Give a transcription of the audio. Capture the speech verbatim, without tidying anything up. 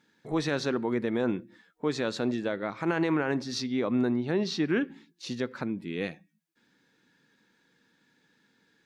호세아서를 보게 되면 호세아 선지자가 하나님을 아는 지식이 없는 현실을 지적한 뒤에